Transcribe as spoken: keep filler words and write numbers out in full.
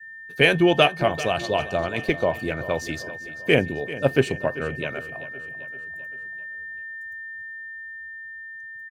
FanDuel.com slash locked on and kick off the N F L season. FanDuel, official partner of the N F L.